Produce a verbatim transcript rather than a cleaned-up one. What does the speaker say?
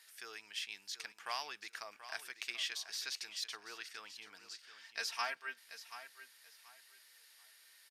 filling machines can probably become efficacious assistants to really feeling humans as hybrid as hybrid as hybrid